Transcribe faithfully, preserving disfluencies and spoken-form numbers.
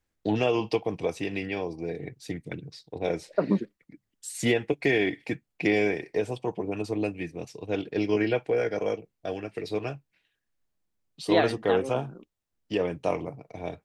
un adulto contra cien niños de cinco años. O sea, es, siento que, que, que esas proporciones son las mismas. O sea, el, el gorila puede agarrar a una persona Y sobre su aventarla. cabeza y aventarla. Ajá.